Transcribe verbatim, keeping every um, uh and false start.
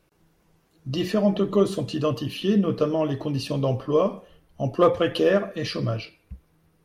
Différentes causes sont identifiées, notamment les conditions d'emploi, emploi précaire et chômage.